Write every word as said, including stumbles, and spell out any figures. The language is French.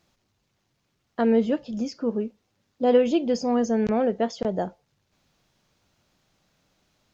À mesure qu'il discourut, la logique de son raisonnement le persuada.